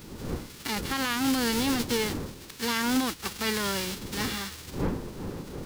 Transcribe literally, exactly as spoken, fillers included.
แต่ถ้าล้างมือนี่มันจะล้างหมดออกไปเลยนะคะ